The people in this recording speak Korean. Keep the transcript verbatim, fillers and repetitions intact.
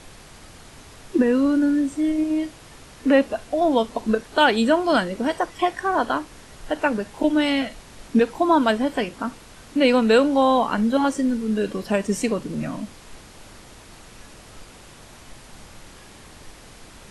매운 음식, 맵, 어, 막, 막 맵다. 이 정도는 아니고 살짝 칼칼하다? 살짝 매콤해, 매콤한 맛이 살짝 있다? 근데 이건 매운 거 안 좋아하시는 분들도 잘 드시거든요.